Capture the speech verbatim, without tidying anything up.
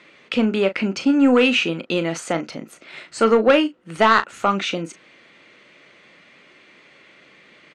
can be a continuation in a sentence. So the way that functions